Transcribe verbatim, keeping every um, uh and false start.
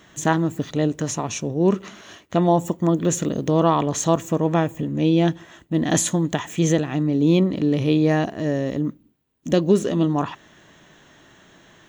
سهم في خلال تسع شهور. كما وافق مجلس الإدارة على صرف ربع في المية من أسهم تحفيز العاملين اللي هي ده جزء من المرحلة